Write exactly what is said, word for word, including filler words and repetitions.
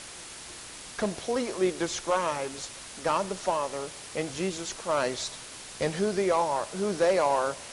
completely describes God the Father and Jesus Christ and who they are, who they are